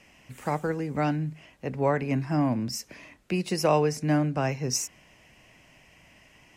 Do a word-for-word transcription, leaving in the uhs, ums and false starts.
Properly run Edwardian homes, Beach is always known by his